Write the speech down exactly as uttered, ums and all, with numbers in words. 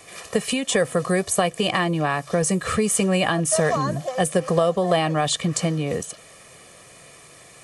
The future for groups like the Anuak grows increasingly uncertain as the global land rush continues.